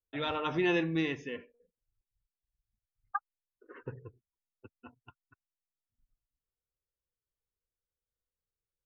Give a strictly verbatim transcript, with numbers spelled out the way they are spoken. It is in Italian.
arrivare alla fine del mese.